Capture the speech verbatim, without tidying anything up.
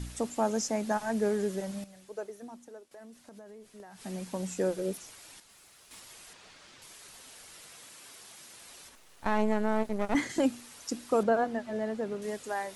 Çok fazla şey daha görürüz eminim. Bu da bizim hatırladıklarımız kadarıyla hani konuşuyoruz. Aynen öyle. Küçük koda nelere sebebiyet verdi.